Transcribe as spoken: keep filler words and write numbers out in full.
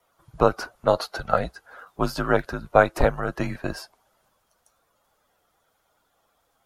But Not Tonight was directed by Tamra Davis.